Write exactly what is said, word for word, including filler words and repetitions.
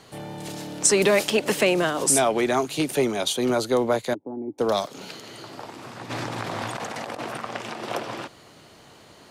So you don't keep the females? No, we don't keep females. Females go back up underneath the rock.